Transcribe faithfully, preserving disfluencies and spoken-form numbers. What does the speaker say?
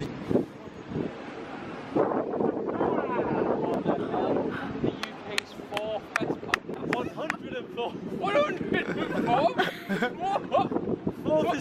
one hundred and four. one hundred and four?